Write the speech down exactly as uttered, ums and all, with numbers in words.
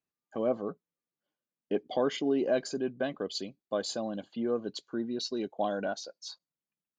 However, it partially exited bankruptcy by selling a few of its previously acquired assets.